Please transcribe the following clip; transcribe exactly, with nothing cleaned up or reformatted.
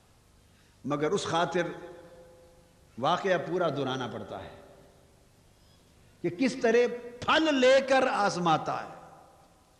मगर उस खातिर वाक़या पूरा दोहराना पड़ता है कि किस तरह फल लेकर आजमाता है।